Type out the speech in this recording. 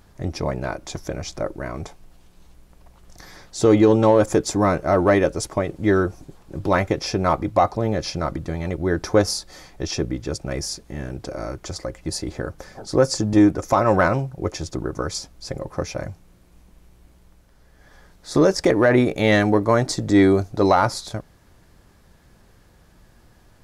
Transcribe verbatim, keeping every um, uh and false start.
and join that to finish that round. So you'll know if it's run uh, right at this point. Your blanket should not be buckling. It should not be doing any weird twists. It should be just nice and uh, just like you see here. So let's do the final round, which is the reverse single crochet. So let's get ready, and we're going to do the last